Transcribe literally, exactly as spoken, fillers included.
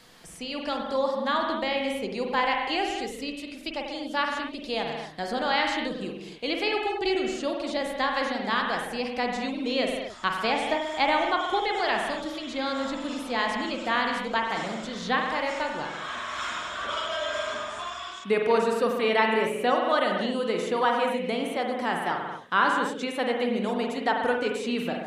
Se o cantor Naldo Bene seguiu para este sítio que fica aqui em Vargem Pequena, na zona oeste do Rio. Ele veio cumprir um show que já estava agendado há cerca de um mês. A festa era uma comemoração de fim de ano de policiais militares do batalhão de Jacarepaguá. Depois de sofrer agressão, Moranguinho deixou a residência do casal. A justiça determinou medida protetiva.